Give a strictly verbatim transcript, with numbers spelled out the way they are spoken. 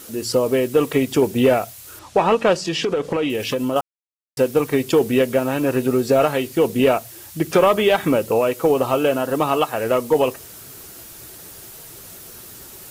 Addis Ababa ee dalka Itoobiya waxa halkaasi shir ay kula yeesheen madaxda dalka Itoobiya gaar ahaan ra'iisul wasaaraha Itoobiya Doctor Abiy Ahmed oo ay ka wada hadleen arrimaha la xiriira gobolka